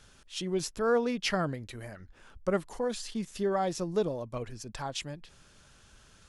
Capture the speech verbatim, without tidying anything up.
She was thoroughly charming to him, but of course he theorized a little about his attachment.